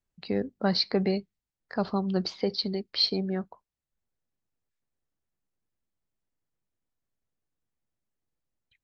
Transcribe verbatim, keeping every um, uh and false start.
Çünkü başka bir kafamda bir seçenek bir şeyim yok.